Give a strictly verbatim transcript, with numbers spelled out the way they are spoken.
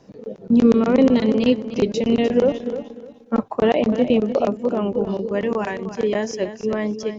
nyuma we na Nick The General bakora indirimbo avuga ngo umugore wanjye yazaga iwanjye